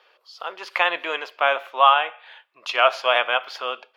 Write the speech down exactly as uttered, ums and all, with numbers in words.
So I'm just kind of doing this by the fly, just so I have an episode